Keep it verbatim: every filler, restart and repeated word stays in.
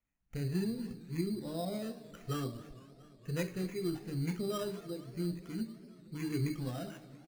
To whom you are clubs. The next entry was from Nikolaj Ledzinski, user Nikolaj.